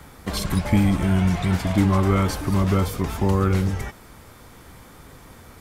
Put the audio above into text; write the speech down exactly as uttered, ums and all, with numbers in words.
Just compete and, and to do my best, put my best foot forward, and